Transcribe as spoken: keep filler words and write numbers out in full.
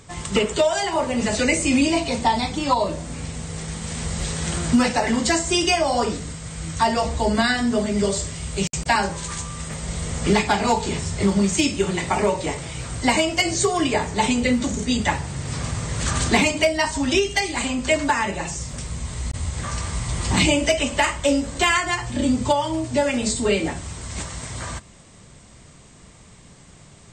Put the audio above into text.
de todas las organizaciones civiles que están aquí hoy. Nuestra lucha sigue hoy a los comandos en los estados, en las parroquias, en los municipios, en las parroquias. La gente en Zulia, la gente en Tucupita, la gente en La Zulita y la gente en Vargas. La gente que está en cada rincón de Venezuela.